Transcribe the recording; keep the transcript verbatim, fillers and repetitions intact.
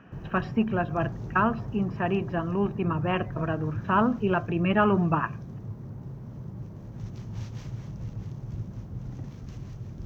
Fascicles verticals inserits en l'última vèrtebra dorsal i la primera lumbar.